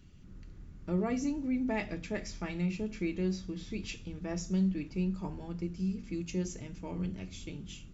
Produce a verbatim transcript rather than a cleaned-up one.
A rising greenback attracts financial traders who switch investment between commodity futures and foreign exchange